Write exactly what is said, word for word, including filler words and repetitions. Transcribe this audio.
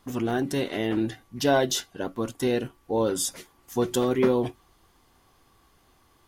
Volante and judge rapporteur was Vittorio